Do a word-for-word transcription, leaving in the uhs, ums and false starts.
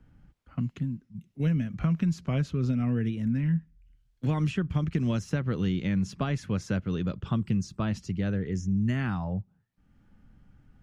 Pumpkin. Wait a minute. Pumpkin spice wasn't already in there? Well, I'm sure pumpkin was separately and spice was separately, but pumpkin spice together is now